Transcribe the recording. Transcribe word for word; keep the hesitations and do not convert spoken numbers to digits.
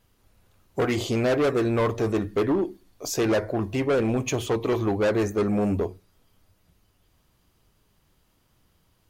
Originaria del norte del Perú, se la cultiva en muchos otros lugares del mundo.